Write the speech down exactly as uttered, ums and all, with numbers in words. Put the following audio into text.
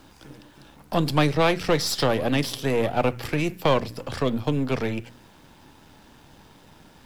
Ond mae rhai rhwystrau yn eu lle ar y prif ffordd rhwng Hwngari